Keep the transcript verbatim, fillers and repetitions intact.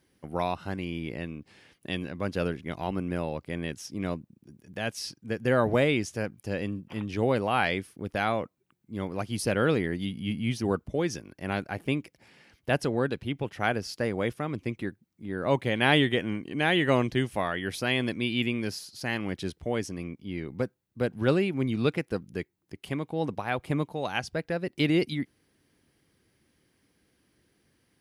raw honey and and a bunch of other, you know, almond milk, and it's, you know, that's that there are ways to to in, enjoy life without, you know, like you said earlier, you, you use the word poison, and I, I think that's a word that people try to stay away from and think you're you're okay. Now you're getting now you're going too far. You're saying that me eating this sandwich is poisoning you, but but really, when you look at the the, the chemical, the biochemical aspect of it, it it you.